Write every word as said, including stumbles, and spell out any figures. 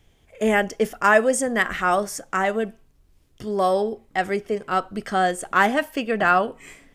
And if I was in that house, I would blow everything up because I have figured out